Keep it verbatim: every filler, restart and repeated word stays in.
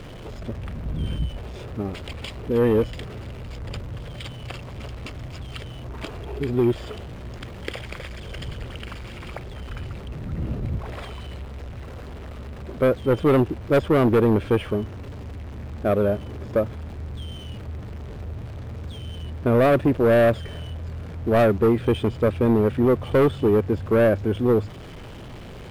Oh, there he is. He's loose. But that's what I'm. That's where I'm getting the fish from. Out of that stuff. And a lot of people ask why are bait fish and stuff in there. If you look closely at this grass, there's little